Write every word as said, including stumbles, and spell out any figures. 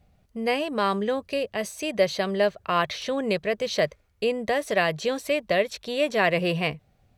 नए मामलों के अस्सी दशमलव आठ शून्य प्रतिशत इन दस राज्यों से दर्ज किए जा रहे हैं।